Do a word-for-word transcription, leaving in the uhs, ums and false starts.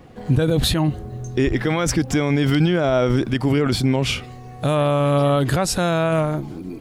d'adoption. Et, et comment est-ce que tu en es venu à découvrir le Sud-Manche ? euh, Grâce à